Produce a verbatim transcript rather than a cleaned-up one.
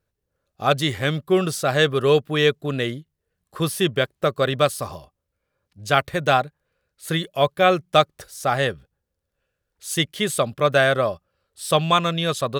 ଆଜି ହେମକୁଣ୍ଡ ସାହେବ ରୋପୱେକୁ ନେଇ ଖୁସି ବ୍ୟକ୍ତ କରିବା ସହ ଜାଠେଦାର ଶ୍ରୀ ଅକାଲ ତଖ୍‌ତ ସାହେବ, ଶିଖି ସମ୍ପ୍ରଦାୟର ସମ୍ମାନନୀୟ ସଦସ୍ୟ